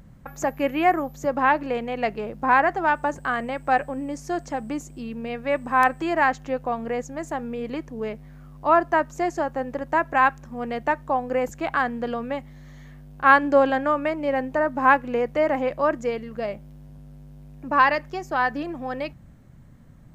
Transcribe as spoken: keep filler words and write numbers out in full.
अब सक्रिय रूप से भाग लेने लगे। भारत वापस आने पर उन्नीस सौ छब्बीस ई में वे भारतीय राष्ट्रीय कांग्रेस में सम्मिलित हुए और तब से स्वतंत्रता प्राप्त होने तक कांग्रेस के आंदोलनों में आंदोलनों में निरंतर भाग लेते रहे और जेल गए। भारत के स्वाधीन होने